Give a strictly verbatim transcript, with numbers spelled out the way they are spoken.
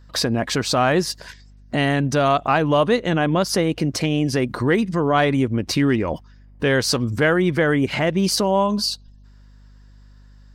and exercise. And uh, I love it. And I must say it contains a great variety of material. There's some very, very heavy songs.